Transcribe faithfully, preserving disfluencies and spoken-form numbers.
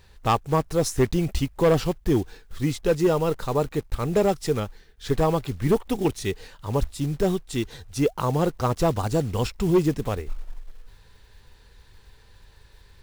তাপমাত্রার সেটিং ঠিক করা সত্ত্বেও ফ্রিজটা যে আমার খাবারকে ঠান্ডা রাখছে না সেটা আমাকে বিরক্ত করছে। আমার চিন্তা হচ্ছে যে আমার কাঁচা বাজার নষ্ট হয়ে যেতে পারে।